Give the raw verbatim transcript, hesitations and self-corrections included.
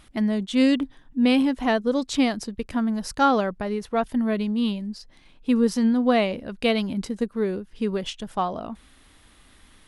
And though Jude may have had little chance of becoming a scholar by these rough-and-ready means, he was in the way of getting into the groove he wished to follow.